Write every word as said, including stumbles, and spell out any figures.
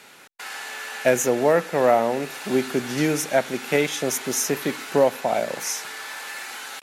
As a workaround, we could use application-specific profiles.